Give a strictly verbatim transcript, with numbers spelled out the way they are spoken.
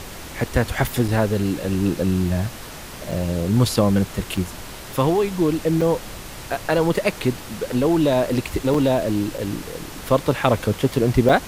حتى تحفز هذا المستوى من التركيز. فهو يقول إنه أنا متأكد لولا لولا فرط الحركة وتشتت الانتباه